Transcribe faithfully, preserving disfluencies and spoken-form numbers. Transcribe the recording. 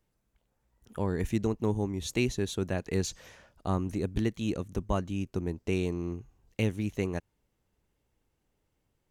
Or if you don't know homeostasis, so that is um, the ability of the body to maintain everything